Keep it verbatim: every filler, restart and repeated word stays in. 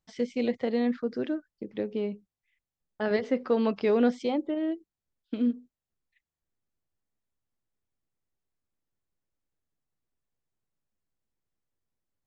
sé si lo estaré en el futuro. Yo creo que a veces como que uno siente.